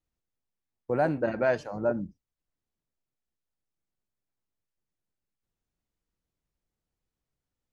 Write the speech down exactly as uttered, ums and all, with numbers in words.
هولندا يا باشا، هولندا.